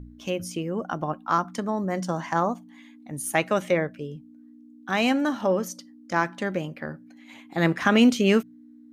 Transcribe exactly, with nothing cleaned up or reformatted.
educates you about optimal mental health and psychotherapy. I am the host, Doctor Banker, and I'm coming to you